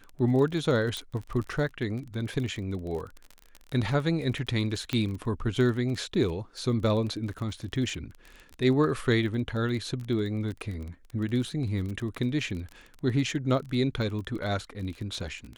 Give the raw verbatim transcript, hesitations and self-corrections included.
were more desirous of protracting than finishing the war, and having entertained a scheme for preserving still some balance in the constitution, they were afraid of entirely subduing the king and reducing him to a condition where he should not be entitled to ask any concessions.